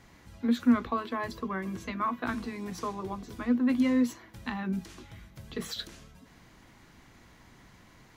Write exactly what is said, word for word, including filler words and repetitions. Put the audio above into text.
I'm just going to apologise for wearing the same outfit. I'm doing this all at once as my other videos. Um, just